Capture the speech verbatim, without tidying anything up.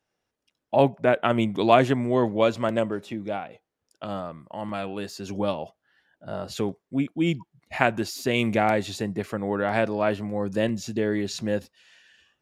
all that. I mean, Elijah Moore was my number two guy um, on my list as well. Uh, so we we had the same guys, just in different order. I had Elijah Moore, then Za'Darius Smith,